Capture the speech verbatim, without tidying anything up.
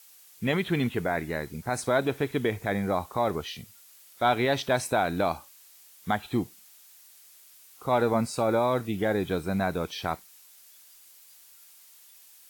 نمیتونیم که برگردیم، پس باید به فکر بهترین راهکار باشیم. بقیهش دست الله. مکتوب. کاروان سالار دیگر اجازه نداد شب